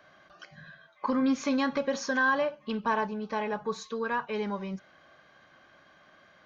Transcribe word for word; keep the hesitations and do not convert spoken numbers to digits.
Con un insegnante personale impara ad imitare la postura e le movenze.